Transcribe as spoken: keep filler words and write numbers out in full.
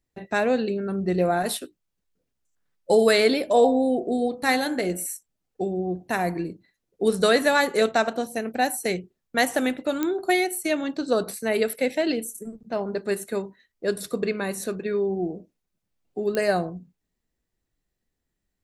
Parolin, o nome dele, eu acho. Ou ele, ou o, o tailandês, o Tagli. Os dois eu, eu tava torcendo pra ser. Mas também porque eu não conhecia muitos outros, né? E eu fiquei feliz. Então, depois que eu, eu descobri mais sobre o, o Leão.